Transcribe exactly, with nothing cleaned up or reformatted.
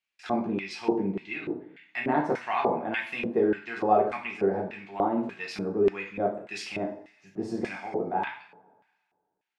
company is hoping to do. And that's a problem. And I think there, there's a lot of companies that have been blind to this and are really waking up that this can't, this is going to hold them back.